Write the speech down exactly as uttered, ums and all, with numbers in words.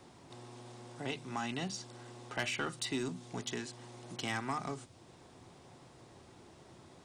right, minus pressure of two, which is gamma of